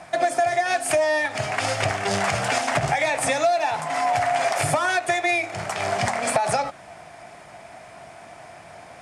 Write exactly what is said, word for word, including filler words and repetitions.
Queste ragazze, ragazzi, allora fatemi sta